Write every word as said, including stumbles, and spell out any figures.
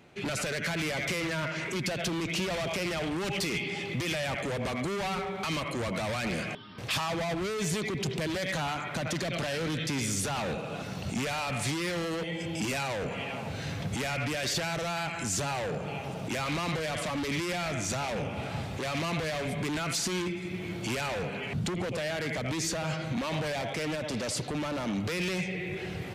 na serikali ya Kenya itatumikia Wakenya wote bila ya kuwabagua ama kuwagawanya. Hawawezi kutupeleka katika priorities zao, ya vyeo yao, ya biashara zao, ya mambo ya familia zao, ya mambo ya binafsi yao. Tuko tayari kabisa, mambo ya Kenya tutasukumana mbele.